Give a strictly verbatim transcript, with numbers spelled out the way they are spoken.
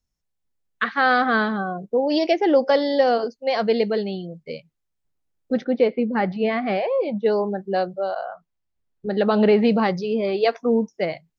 हाँ हाँ हाँ, तो ये कैसे लोकल उसमें अवेलेबल नहीं होते। कुछ कुछ ऐसी भाजियां हैं जो मतलब अ, मतलब अंग्रेजी भाजी है या फ्रूट्स है,